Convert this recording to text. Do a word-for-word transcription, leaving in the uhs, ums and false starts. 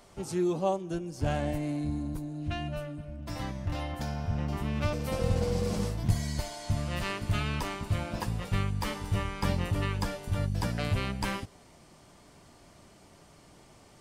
uw handen zijn.